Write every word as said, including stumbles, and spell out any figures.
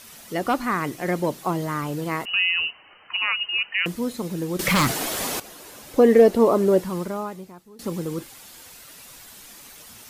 แล้วก็ผ่านระบบออนไลน์นะคะผู้ทรงคุณวุฒิค่ะพลเรือโทอำนวยทองรอดนะคะผู้ทรงคุณวุฒิ